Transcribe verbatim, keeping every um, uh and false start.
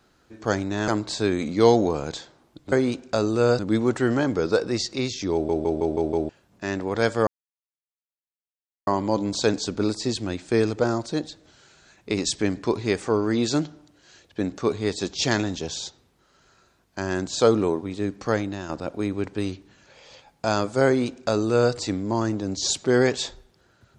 Pray now, come to your word. Very alert, we would remember that this is your will, and whatever our modern sensibilities may feel about it, it's been put here for a reason. It's been put here to challenge us. And so, Lord, we do pray now that we would be uh, very alert in mind and spirit